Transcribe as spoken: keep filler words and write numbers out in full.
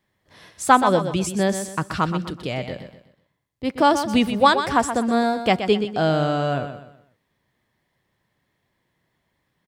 some of the business are coming together. Because with one customer getting a